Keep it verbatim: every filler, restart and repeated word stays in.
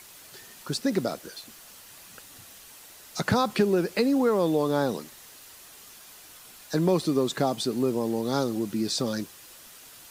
Because think about this. A cop can live anywhere on Long Island, and most of those cops that live on Long Island would be assigned